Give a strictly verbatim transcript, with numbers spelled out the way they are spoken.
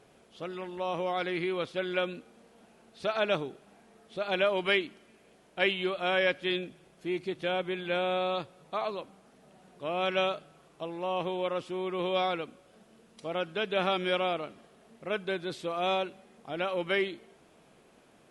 صلى الله عليه وسلم سأله سأل أبي: أي آية في كتاب الله أعظم؟ قال: الله ورسوله أعلم. فرددها مرارا، ردد السؤال على أبي